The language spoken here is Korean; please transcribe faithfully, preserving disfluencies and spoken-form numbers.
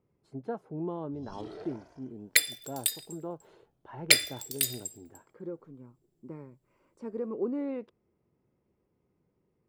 진짜 속마음이 나올 수도 있으니까 조금 더 봐야겠다 이런 생각입니다. 그렇군요. 네. 자, 그러면 오늘